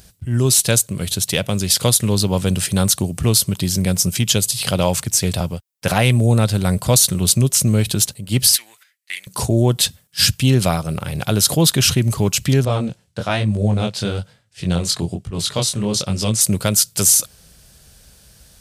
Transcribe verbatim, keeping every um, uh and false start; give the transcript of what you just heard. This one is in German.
Plus testen möchtest, die App an sich ist kostenlos, aber wenn du Finanzguru Plus mit diesen ganzen Features, die ich gerade aufgezählt habe, drei Monate lang kostenlos nutzen möchtest, dann gibst du den Code Spielwaren ein. Alles groß geschrieben, Code Spielwaren, drei Monate Finanzguru Plus kostenlos. Ansonsten, du kannst das